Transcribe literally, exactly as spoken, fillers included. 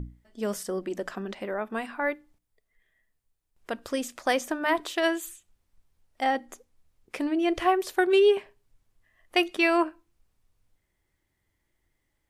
You'll still be the commentator of my heart. But please play some matches at convenient times for me. Thank you.